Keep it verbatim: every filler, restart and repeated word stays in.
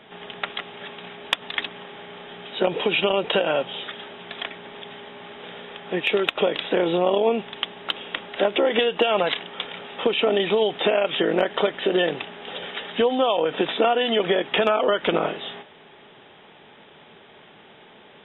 So I'm pushing on the tabs. Make sure it clicks. There's another one. After I get it down, I push on these little tabs here, and that clicks it in. You'll know. If it's not in, you'll get cannot recognize.